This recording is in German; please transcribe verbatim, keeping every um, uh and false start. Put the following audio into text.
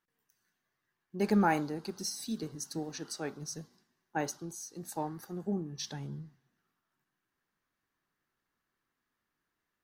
In der Gemeinde gibt es viele historische Zeugnisse, meistens in Form von Runensteinen.